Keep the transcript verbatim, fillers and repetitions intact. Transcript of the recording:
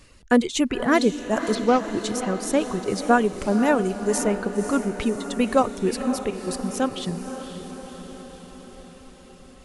And it should be added that this wealth which is held sacred is valued primarily for the sake of the good repute to be got through its conspicuous consumption.